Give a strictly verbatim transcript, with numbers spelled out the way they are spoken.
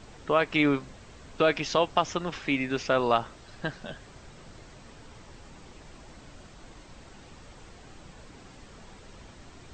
Tô aqui, tô aqui só passando o feed do celular.